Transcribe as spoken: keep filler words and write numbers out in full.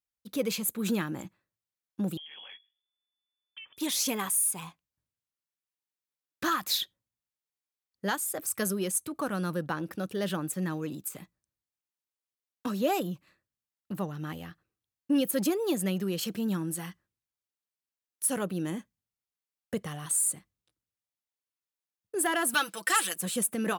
I kiedy się spóźniamy. Mówi. Piesz się, Lasse. Patrz! Lasse wskazuje stukoronowy banknot leżący na ulicy. Ojej! Woła Maja. Niecodziennie znajduje się pieniądze. Co robimy? Pyta Lasse. Zaraz wam pokażę, co się z tym robi.